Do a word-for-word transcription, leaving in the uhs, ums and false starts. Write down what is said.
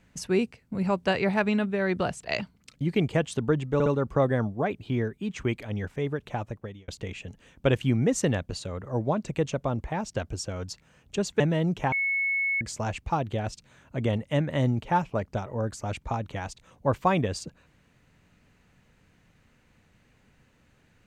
this week. We hope that you're having a very blessed day. You can catch the Bridge Builder program right here each week on your favorite Catholic radio station. But if you miss an episode or want to catch up on past episodes, just visit mncatholic dot org slash podcast. Again, mncatholic dot org slash podcast, or find us